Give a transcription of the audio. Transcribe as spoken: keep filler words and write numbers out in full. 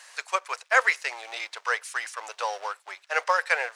equipped with everything you need to break free from the dull work week and embark on an